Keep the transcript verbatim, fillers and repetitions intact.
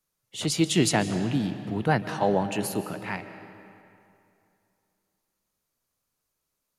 是其治下奴隶不断逃亡之速可待。